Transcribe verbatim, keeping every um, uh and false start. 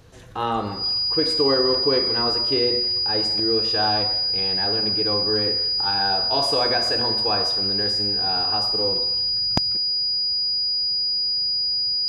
Um, quick story real quick, when I was a kid, I used to be real shy, and I learned to get over it. Uh, also, I got sent home twice from the nursing uh, hospital.